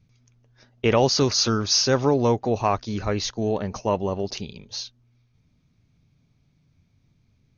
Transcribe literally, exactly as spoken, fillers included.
It also serves several local hockey high school and club level teams.